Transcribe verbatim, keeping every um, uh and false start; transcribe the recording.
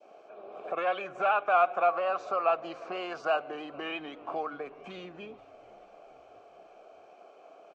realizzata attraverso la difesa dei beni collettivi